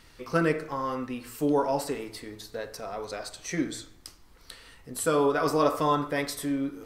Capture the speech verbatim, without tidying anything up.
clinic on the four Allstate Etudes that uh, I was asked to choose. And so that was a lot of fun, thanks to